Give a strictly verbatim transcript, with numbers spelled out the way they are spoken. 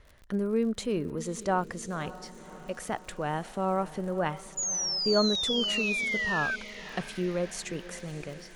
and the room too was as dark as night, except where, far off in the west, beyond the tall trees of the park, a few red streaks lingered.